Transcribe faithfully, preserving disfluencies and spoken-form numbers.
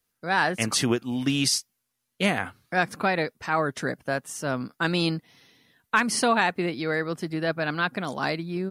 Wow, and to at least, yeah. That's quite a power trip. That's, um, I mean, I'm so happy that you were able to do that, but I'm not going to lie to you.